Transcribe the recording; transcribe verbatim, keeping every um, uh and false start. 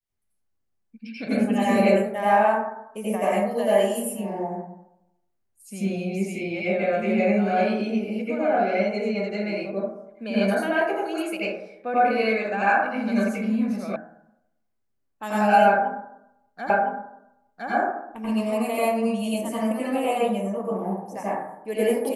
Para que está, está emputadísimo. Sí, sí, es peor que no. Y, y es que cuando hablé del día siguiente me dijo, menos mal que te fuiste, porque de verdad, ay, no sé qué empezó a... ¿Ah? ¿Ah? A mí no me cae muy bien, o sea, no es que no me cae bien, no como, o sea, yo le escuché